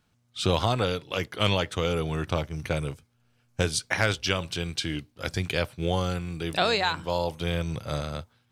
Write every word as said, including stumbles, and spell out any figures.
So Honda, like unlike Toyota, we were talking kind of has has jumped into I think F one. They've oh, been yeah. involved in. Uh,